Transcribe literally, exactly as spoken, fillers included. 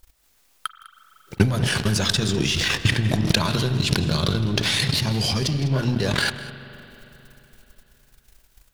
Ne, man man sagt ja so: „Ich ich bin gut da drin, ich bin da drin“ und ich habe heute jemanden, der